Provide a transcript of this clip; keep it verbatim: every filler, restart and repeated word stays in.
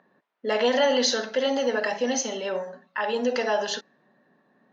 La guerra le sorprende de vacaciones en León, habiendo quedado su